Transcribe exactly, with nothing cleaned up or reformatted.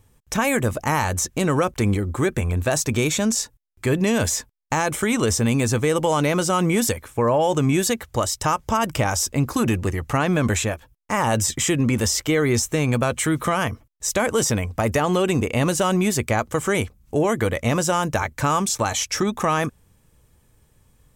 Tired of ads interrupting your gripping investigations? Good news. Ad-free listening is available on Amazon Music for all the music plus top podcasts included with your Prime membership. Ads shouldn't be the scariest thing about true crime. Start listening by downloading the Amazon Music app for free or go to amazon.com slash true crime.